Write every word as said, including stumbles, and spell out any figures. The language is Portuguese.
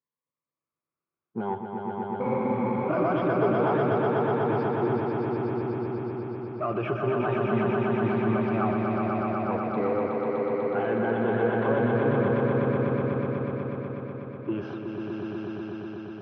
Não, não, não, não. Eu acho que é do lado. Não, deixa eu fazer mais um mais alto. Porque a realidade do rosto é muito. Isso.